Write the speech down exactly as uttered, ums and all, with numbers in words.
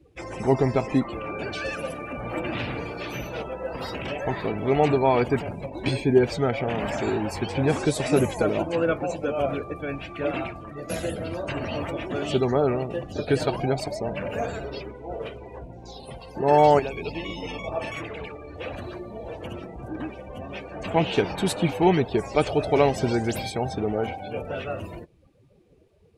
Gros comme Tarpic. Je pense qu'il va vraiment devoir arrêter de piffer des F-Smash, hein. Il se fait finir que sur ça depuis tout à l'heure. C'est dommage, hein. C'est que se faire finir sur ça. Non, il avait dribble. Je pense qu'il y a tout ce qu'il faut, mais qu'il n'est pas trop trop là dans ses exécutions, c'est dommage.